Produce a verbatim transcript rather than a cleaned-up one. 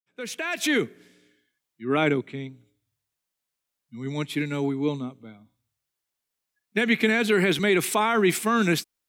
The statue. You're right, O king. And we want you to know we will not bow. Nebuchadnezzar has made a fiery furnace